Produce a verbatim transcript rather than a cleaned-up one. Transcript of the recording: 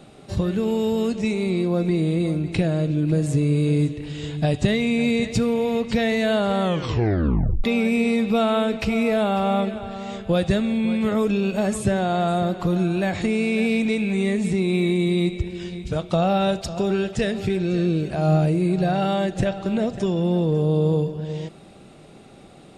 خلودي ومنك المزيد أتيتك يا خلقي باكيا ودمع الأسى كل حين يزيد فقد قلت في الآي لا تقنطوا